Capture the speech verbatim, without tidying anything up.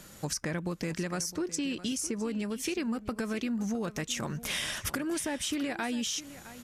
Работает для вас в студии, и сегодня в эфире мы поговорим вот о чем. В Крыму сообщили о еще